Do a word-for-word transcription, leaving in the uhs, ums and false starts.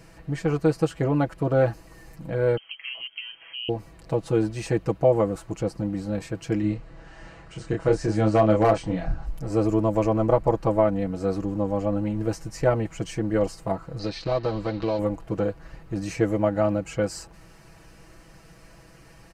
Myślę, że to jest też kierunek, który to, co jest dzisiaj topowe we współczesnym biznesie, czyli wszystkie kwestie związane właśnie ze zrównoważonym raportowaniem, ze zrównoważonymi inwestycjami w przedsiębiorstwach, ze śladem węglowym, który jest dzisiaj wymagany przez